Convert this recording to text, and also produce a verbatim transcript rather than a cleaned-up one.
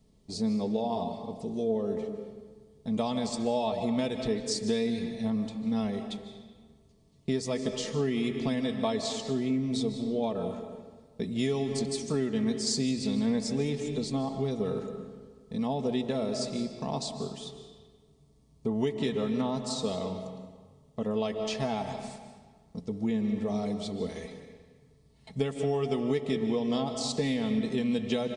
is in the law of the Lord, and on his law he meditates day and night. He is like a tree planted by streams of water that yields its fruit in its season, and its leaf does not wither. In all that he does, he prospers. The wicked are not so, but are like chaff that the wind drives away. Therefore the wicked will not stand in the judgment,